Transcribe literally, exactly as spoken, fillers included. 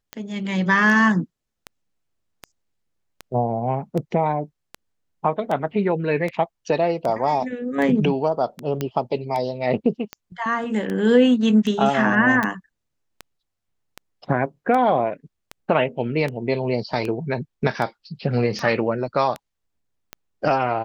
เป็นยังไงบ้างอ๋อจะเอาตั้งแต่มัธยมเลยไหมครับจะได้แบบได้ว่าเลยดูว่าแบบเออมีความเป็นมายังไง ได้เลยยินดีอ่ค่ะาครับก็สมัยผมเรียนผมเรียนโรงเรียนชายล้วนนะนะครับโรงเรียนชายล้ค่ะวนแล้วก็ เอ่อ